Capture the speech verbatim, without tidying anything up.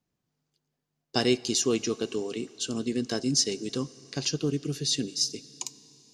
Parecchi suoi giocatori sono diventati in seguito calciatori professionisti.